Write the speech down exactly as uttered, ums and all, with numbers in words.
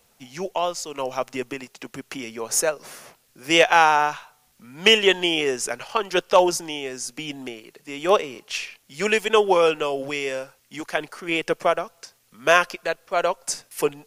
you also now have the ability to prepare yourself. There are millionaires and hundred thousandaires being made. They're your age. You live in a world now where you can create a product, market that product for